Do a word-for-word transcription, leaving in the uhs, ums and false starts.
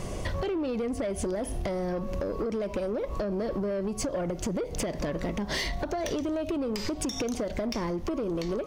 ഒരു മീഡിയം സൈസുള്ള ഉരുളക്കിഴങ്ങ് ഒന്ന് വേവിച്ച് ഉടച്ചത് ചേർത്ത് കൊടുക്കാം കേട്ടോ. അപ്പോൾ ഇതിലേക്ക് നിങ്ങൾക്ക് ചിക്കൻ ചേർക്കാൻ താല്പര്യമില്ലെങ്കിൽ